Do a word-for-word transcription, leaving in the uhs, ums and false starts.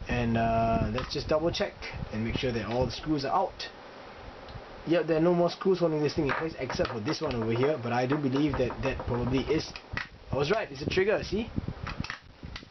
And uh, let's just double check and make sure that all the screws are out. Yep, there are no more screws holding this thing in place except for this one over here, but I do believe that that probably is... I was right, it's a trigger, see?